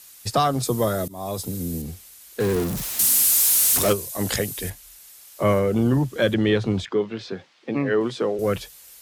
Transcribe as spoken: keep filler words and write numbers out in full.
I starten så var jeg meget sådan øh, vred omkring det. Og nu er det mere sådan en skuffelse, en mm. øvelse over, at